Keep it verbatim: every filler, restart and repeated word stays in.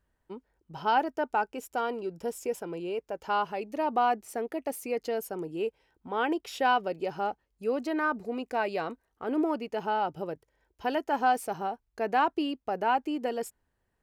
भारत पाकिस्तान युद्धस्य समये तथा हैदराबाद् सङ्कटस्य च समये माणिक् शा वर्यः योजनाभूमिकायाम् अनुमोदितः अभवत्, फलतः सः कदापि पदातिदलस्य